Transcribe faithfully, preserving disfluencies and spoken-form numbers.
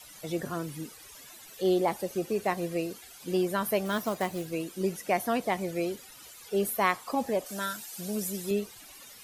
j'ai grandi. Et la société est arrivée, les enseignements sont arrivés, l'éducation est arrivée et ça a complètement bousillé